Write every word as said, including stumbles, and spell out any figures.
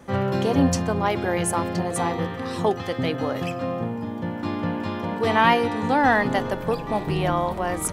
getting to the library as often as I would hope that they would. When I learned that the bookmobile was